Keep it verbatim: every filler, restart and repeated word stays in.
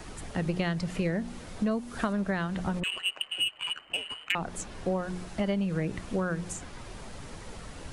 I began to fear no common ground on thoughts, or, at any rate, words.